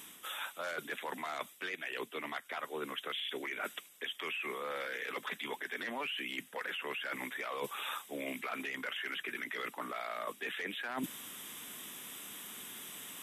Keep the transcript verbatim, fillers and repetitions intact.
uh, de forma plena y autónoma a cargo de nuestra seguridad. Esto es uh, el objetivo que tenemos y por eso se ha anunciado un plan de inversiones que tienen que ver con la defensa,